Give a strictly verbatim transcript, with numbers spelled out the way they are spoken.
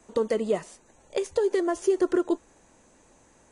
tonterías. Estoy demasiado preocupada.